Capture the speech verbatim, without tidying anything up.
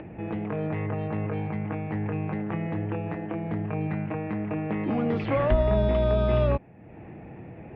When the